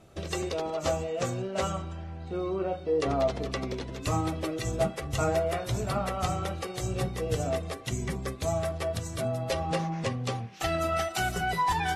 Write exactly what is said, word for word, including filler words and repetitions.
है अल्लाह सूरत आपकी सुभान अल्लाह है अल्लाह सूरत आपकी